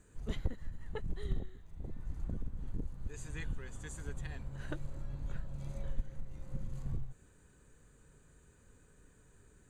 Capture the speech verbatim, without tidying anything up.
This is Icarus, this is a ten.